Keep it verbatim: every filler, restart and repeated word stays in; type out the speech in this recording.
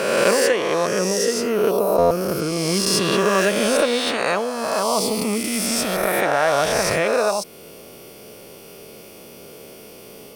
Eu não sei, eu, eu não sei se eu tô falando muito sentido, mas é que justamente é um, é um assunto muito difícil de pegar. Eu acho que as regras, elas